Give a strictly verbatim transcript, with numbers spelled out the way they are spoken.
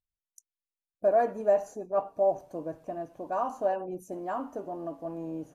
Però è diverso il rapporto perché nel tuo caso è un insegnante con, con i